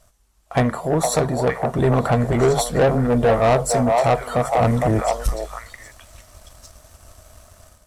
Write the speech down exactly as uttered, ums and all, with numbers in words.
Ein Großteil dieser Probleme kann gelöst werden, wenn der Rat sie mit Tatkraft angeht.